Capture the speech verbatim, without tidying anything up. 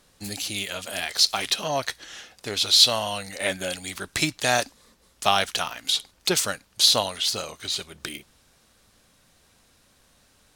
in the key of X. I talk, there's a song, and then we repeat that five times. Different songs, though, because it would be